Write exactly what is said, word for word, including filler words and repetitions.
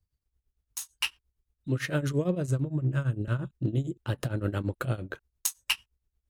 mushanju wabazamu munaana ni ataano na mukaaga